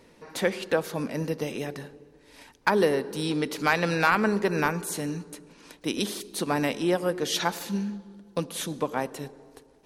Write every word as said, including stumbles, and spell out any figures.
Töchter vom Ende der Erde, alle, die mit meinem Namen genannt sind, die ich zu meiner Ehre geschaffen und zubereitet